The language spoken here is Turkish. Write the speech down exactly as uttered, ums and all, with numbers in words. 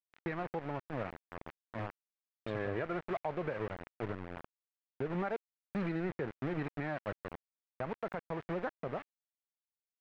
kelimel kodlamasını öğrenmek. Ee, ya da mesela Adobe öğrenmek o dönemler. Ve bunlar hep bir bilimin içerisinde birikmeye başladı. Ya mutlaka çalışılacaksa da